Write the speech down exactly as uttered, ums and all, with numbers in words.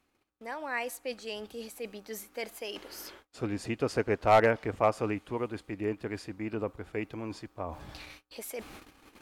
Não há expediente recebido de terceiros. Solicito à secretária que faça a leitura do expediente recebido da prefeita municipal. Receb...